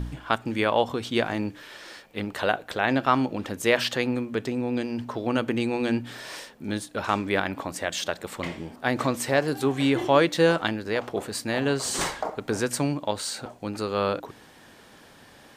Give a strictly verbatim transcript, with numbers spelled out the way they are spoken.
hatten wir auch hier einen im kleinen Rahmen unter sehr strengen Bedingungen, Corona-Bedingungen, haben wir ein Konzert stattgefunden. Ein Konzert, so wie heute, eine sehr professionelle Besetzung aus unserer